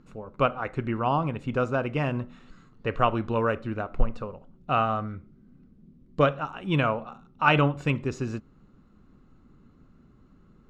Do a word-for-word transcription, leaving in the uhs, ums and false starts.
for. But I could be wrong, and if he does that again, they probably blow right through that point total. Um, but, uh, you know, I don't think this is... A...